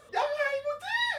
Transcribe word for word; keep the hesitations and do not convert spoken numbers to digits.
ยังไงมูตี้